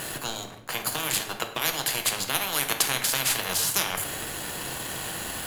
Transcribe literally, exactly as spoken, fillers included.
conclusion that the Bible teaches not only that taxation is theft,